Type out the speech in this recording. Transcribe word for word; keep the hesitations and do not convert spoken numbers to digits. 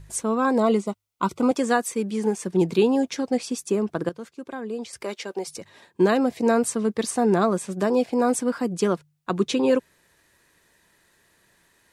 анализа, автоматизации бизнеса, внедрения учетных систем, подготовки управленческой отчетности, найма финансового персонала, создания финансовых отделов, обучения